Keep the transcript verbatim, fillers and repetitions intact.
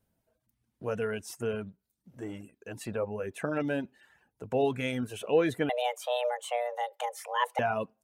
whether it's the the N C double A tournament, the bowl games, there's always going to be a team or two that gets left out.